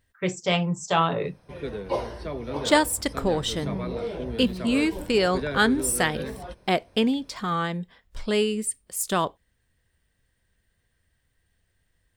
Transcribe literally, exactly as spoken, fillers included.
Christine Stowe. Just a caution, if you feel unsafe at any time, please stop